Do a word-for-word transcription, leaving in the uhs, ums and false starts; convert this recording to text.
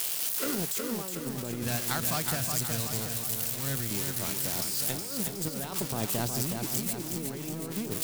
to remind everybody that our podcast is available wherever you get your podcasts. And one of the things about Apple Podcasts is that you can rating and review.